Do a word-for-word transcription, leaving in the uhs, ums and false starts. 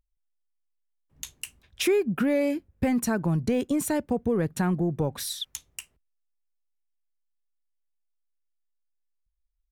Three grey pentagon dey inside purple rectangle box.